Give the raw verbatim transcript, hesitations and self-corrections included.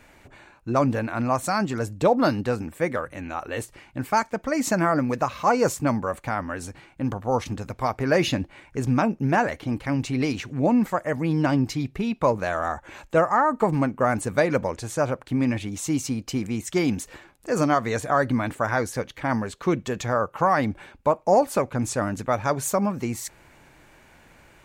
London and Los Angeles. Dublin doesn't figure in that list. In fact, the place in Ireland with the highest number of cameras in proportion to the population is Mount Mellick in County Laois, one for every ninety people there are. There are government grants available to set up community C C T V schemes. There's an obvious argument for how such cameras could deter crime, but also concerns about how some of these